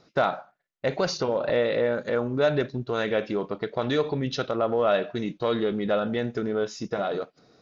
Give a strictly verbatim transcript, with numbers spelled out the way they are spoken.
Sa, e questo è, è- è un grande punto negativo perché quando io ho cominciato a lavorare, quindi togliermi dall'ambiente universitario